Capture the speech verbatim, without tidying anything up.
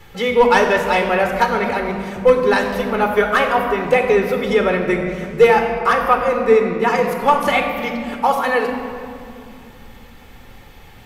Diego Alves einmal, das kann noch nicht angehen. Und gleich kriegt man dafür einen auf den Deckel, so wie hier bei dem Ding, der einfach in den, ja, ins kurze Eck fliegt, aus einer